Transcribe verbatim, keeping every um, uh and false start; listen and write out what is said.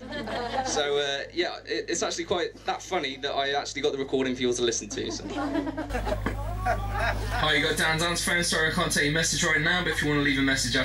So, uh, yeah, it, it's actually quite that funny that I actually got the recording for you all to listen to. So. Hi, you got Dan Dan's phone. Sorry I can't take your message right now, but if you want to leave a message